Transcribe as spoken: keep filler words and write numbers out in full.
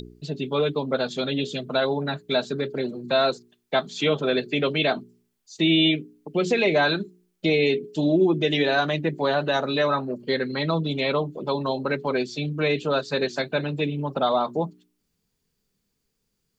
ese tipo de conversaciones, yo siempre hago unas clases de preguntas capciosas del estilo, mira, si fuese legal que tú deliberadamente puedas darle a una mujer menos dinero que a un hombre por el simple hecho de hacer exactamente el mismo trabajo,